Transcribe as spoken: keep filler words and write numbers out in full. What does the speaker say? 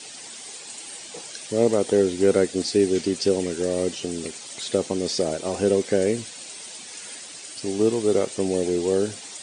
Right about there is good. I can see the detail in the garage and the stuff on the side. I'll hit OK. It's a little bit up from where we were.